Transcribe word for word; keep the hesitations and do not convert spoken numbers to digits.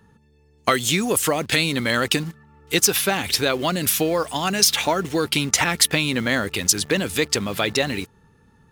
Are you a fraud-paying American? It's a fact that one in four honest, hard-working, tax-paying Americans has been a victim of identity